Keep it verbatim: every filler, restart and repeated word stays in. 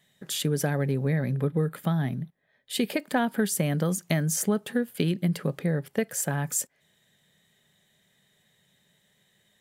she was already wearing would work fine. She kicked off her sandals and slipped her feet into a pair of thick socks